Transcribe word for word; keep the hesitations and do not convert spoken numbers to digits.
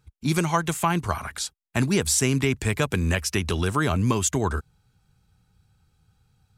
even hard-to-find products. And we have same-day pickup and next-day delivery on most orders.